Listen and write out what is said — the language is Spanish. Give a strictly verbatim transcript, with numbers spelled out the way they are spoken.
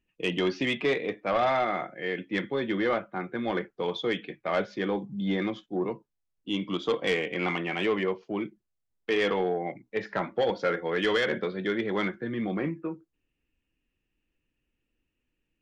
Eh, yo sí vi que estaba eh, el tiempo de lluvia bastante molestoso y que estaba el cielo bien oscuro. Incluso eh, en la mañana llovió full, pero escampó, o sea, dejó de llover. Entonces yo dije, bueno, este es mi momento.